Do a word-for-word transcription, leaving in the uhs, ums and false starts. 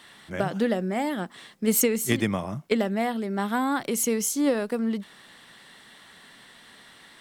bah, de la mer, mais c'est aussi... Et des marins. Et la mer, les marins, et c'est aussi, euh, comme le...